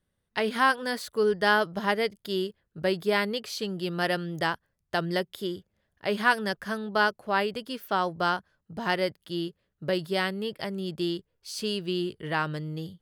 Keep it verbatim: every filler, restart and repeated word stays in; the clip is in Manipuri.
ꯑꯩꯍꯥꯛꯅ ꯁ꯭ꯀꯨꯜꯗ ꯚꯥꯔꯠꯀꯤ ꯕꯩꯖꯒ꯭ꯌꯥꯅꯤꯛꯁꯤꯡꯒꯤ ꯃꯔꯝꯗ ꯇꯝꯂꯛꯈꯤ, ꯑꯩꯍꯥꯛꯅ ꯈꯪꯕ ꯈ꯭ꯋꯥꯏꯗꯒꯤ ꯐꯥꯎꯕ ꯚꯥꯔꯠꯀꯤ ꯕꯩꯖꯒ꯭ꯌꯥꯅꯤꯛ ꯑꯅꯤꯗꯤ ꯁꯤ ꯚꯤ ꯔꯥꯃꯟꯅꯤ꯫